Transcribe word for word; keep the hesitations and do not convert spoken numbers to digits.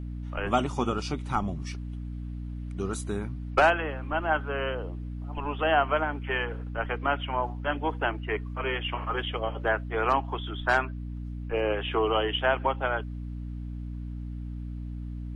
ولی خدا رو شکر تموم شد. درسته؟ بله، من از همون روزهای اول هم که در خدمت شما بودم گفتم که کار شماره شورا در تهران خصوصا شورای شهر با توجه